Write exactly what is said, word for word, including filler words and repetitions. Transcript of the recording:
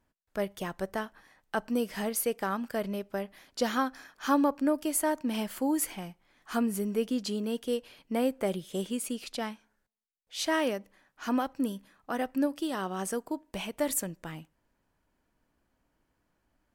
पर क्या पता अपने घर से काम करने पर, जहाँ हम अपनों के साथ महफूज हैं, हम जिंदगी जीने के नए तरीके ही सीख जाएं। शायद हम अपनी और अपनों की आवाज़ों को बेहतर सुन पाएं।